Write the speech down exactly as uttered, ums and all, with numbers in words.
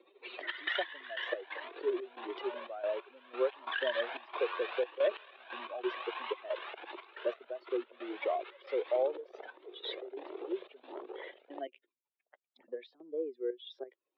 do something that's like completely irritating by like when you're working on film, everything's quick, quick, quick, quick, and you always have to think ahead. That's the best way you can do your job. So all this stuff is just it is, it is draining. And like there's some days where it's just like